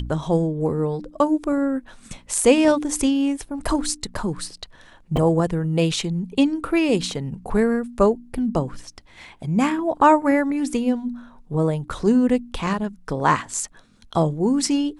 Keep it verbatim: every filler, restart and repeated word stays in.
the whole world over, sail the seas from coast to coast. No other nation in creation queerer folk can boast. And now our rare museum will include a cat of glass, a woozy